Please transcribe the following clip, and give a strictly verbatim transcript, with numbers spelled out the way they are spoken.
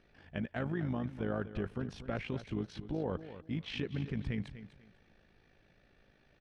And every month there are different specials to explore. Each shipment contains